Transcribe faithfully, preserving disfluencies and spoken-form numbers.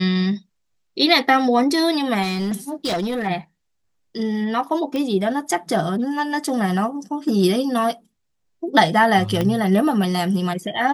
Ừ. Ý là tao muốn chứ, nhưng mà nó kiểu như là ừ, nó có một cái gì đó nó trắc trở, nó nói chung là nó có cái gì đấy nó thúc đẩy tao là kiểu như là nếu mà mày làm thì mày sẽ